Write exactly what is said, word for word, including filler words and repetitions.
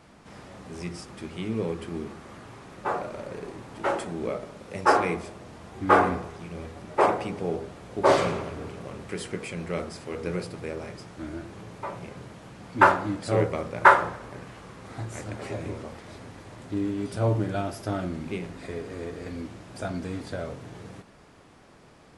Is it to heal or to uh, to uh, enslave? Mm. You know, keep people hooked on, on prescription drugs for the rest of their lives. Mm-hmm. Yeah. You, you Sorry about that. That's I, okay. I you, you told me last time yeah. in, in some detail